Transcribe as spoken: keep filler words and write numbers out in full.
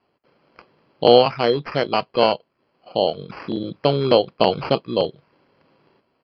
我喺赤鱲角航富東路盪失路